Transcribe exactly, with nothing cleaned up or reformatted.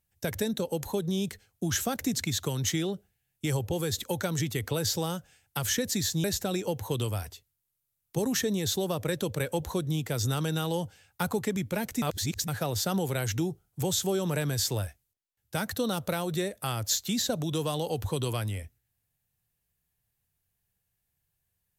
tak tento obchodník už fakticky skončil, jeho povesť okamžite klesla a všetci s ním prestali obchodovať. Porušenie slova preto pre obchodníka znamenalo, ako keby prakticky spáchal samovraždu vo svojom remesle. Takto na pravde a cti sa budovalo obchodovanie.